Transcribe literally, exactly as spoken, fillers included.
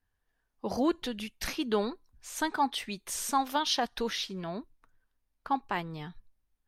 Route du Tridon, cinquante-huit, cent vingt Château-Chinon, Campagne